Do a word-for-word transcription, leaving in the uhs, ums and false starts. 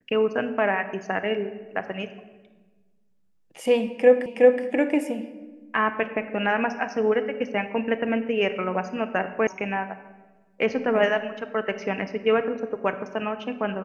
que usan para atizar el, la ceniza. Sí, creo que, creo que, creo que sí. Ah, perfecto. Nada más asegúrate que sean completamente hierro, lo vas a notar, pues que nada. Eso te va a dar mucha protección. Eso llévatelos a tu cuarto esta noche cuando